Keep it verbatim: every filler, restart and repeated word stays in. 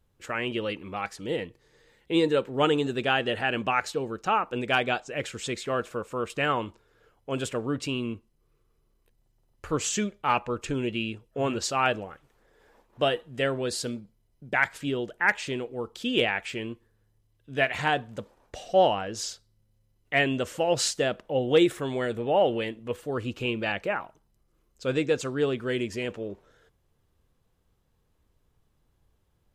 triangulate and box him in. And he ended up running into the guy that had him boxed over top, and the guy got extra six yards for a first down on just a routine pursuit opportunity on the sideline. But there was some backfield action or key action that had the pause and the false step away from where the ball went before he came back out. So I think that's a really great example